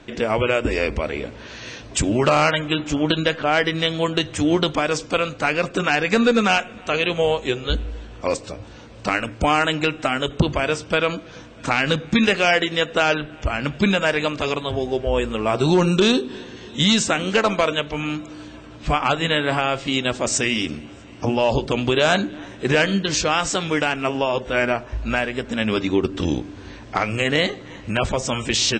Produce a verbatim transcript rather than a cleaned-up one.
അപരാധയായി പറയുക. ചൂടാണെങ്കിൽ ചൂടിന്റെ കാഠിന്യം കൊണ്ട് ചൂട് പരസ്പരം തകർത്ത് നരകം തന്നെ തകരുമോ എന്ന് അവസ്ഥ. തണുപ്പാണെങ്കിൽ തണുപ്പ് പരസ്പരം തണുപ്പിന്റെ കാഠിന്യത്താൽ തണുപ്പിന്റെ നരകം തകർന്നു പോകുമോ എന്നുള്ള. അതുകൊണ്ട് ഈ സങ്കടം പറഞ്ഞപ്പം അള്ളാഹു തമ്പുരാൻ രണ്ട് ശ്വാസം വിടാൻ അള്ളാഹു തആല നരകത്തിന് അനുമതി കൊടുത്തു. അങ്ങനെ നഫസം ഫിശ്ശ